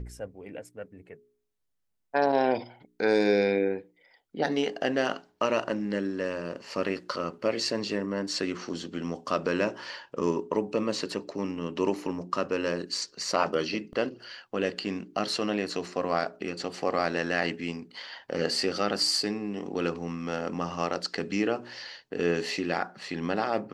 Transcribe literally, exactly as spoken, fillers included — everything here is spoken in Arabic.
تكسب وإيه الأسباب لكده؟ آه آه يعني أنا أرى أن ال فريق باريس سان جيرمان سيفوز بالمقابلة. آه، ربما ستكون ظروف المقابلة ص- صعبة جدا، ولكن أرسنال يتوفر ع- يتوفر على لاعبين آه، صغار السن ولهم آه، مهارات كبيرة آه، في الع- في الملعب.